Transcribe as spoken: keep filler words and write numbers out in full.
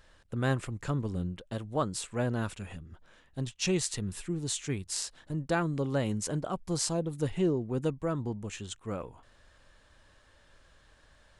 The man from Cumberland at once ran after him, and chased him through the streets, and down the lanes, and up the side of the hill where the bramble bushes grow.